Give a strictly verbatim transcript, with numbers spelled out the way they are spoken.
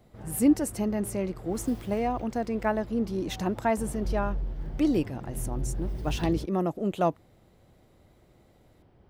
Sind es tendenziell die großen Player unter den Galerien? Die Standpreise sind ja billiger als sonst, ne? Wahrscheinlich immer noch unglaublich.